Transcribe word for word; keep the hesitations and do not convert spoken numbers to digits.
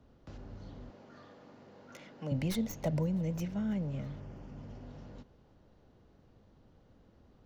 мы бежим с тобой на диване